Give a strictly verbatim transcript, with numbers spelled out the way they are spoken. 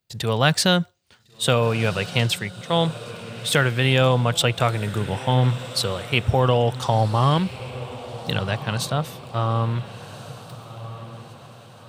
to Alexa. So you have like hands-free control. Start a video, much like talking to Google Home. So like, hey Portal, call mom. You know, that kind of stuff. Um,